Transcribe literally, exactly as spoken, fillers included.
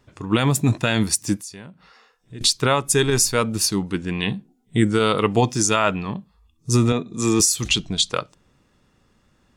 Проблемът с на тази инвестиция е, че трябва целият свят да се обедини и да работи заедно, за да, за да се случат нещата.